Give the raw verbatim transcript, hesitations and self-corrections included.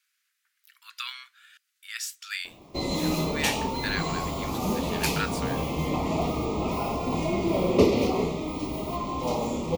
O tom, jestli člověk, kterého nevidím, skutečně nepracuje.